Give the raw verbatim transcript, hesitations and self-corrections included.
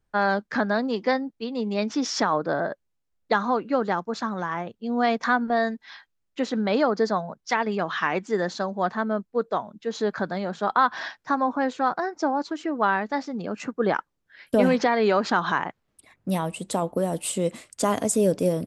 呃，可能你跟比你年纪小的，然后又聊不上来，因为他们就是没有这种家里有孩子的生活，他们不懂，就是可能有时候啊，他们会说，嗯，走啊，出去玩儿，但是你又去不了，因为对。家里有小孩。你要去照顾，要去家，而且有的人